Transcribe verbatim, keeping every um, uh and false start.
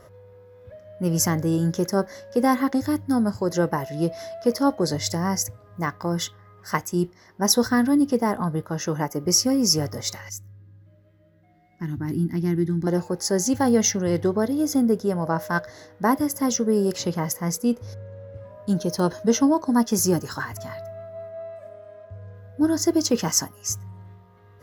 نویسنده این کتاب که در حقیقت نام خود را بر روی کتاب گذاشته است، نقاش، خطیب و سخنرانی که در آمریکا شهرت بسیاری زیاد داشته است. بنابراین اگر به دنبال خودسازی و یا شروع دوباره زندگی موفق بعد از تجربه یک شکست هستید، این کتاب به شما کمک زیادی خواهد کرد. مناسب چه کسانی است؟